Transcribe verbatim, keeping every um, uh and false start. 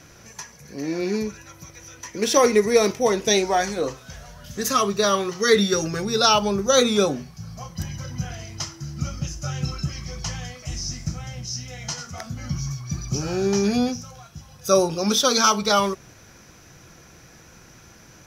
Mm-hmm. Let me show you the real important thing right here. This is how we got on the radio, man. We live on the radio. Mm-hmm. So I'm gonna show you how we got on the